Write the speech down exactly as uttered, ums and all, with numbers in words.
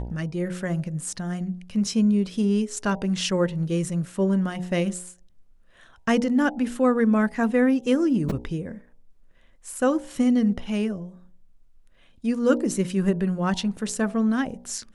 my dear Frankenstein," continued he, stopping short and gazing full in my face, "I did not before remark how very ill you appear. So thin and pale. You look as if you had been watching for several nights,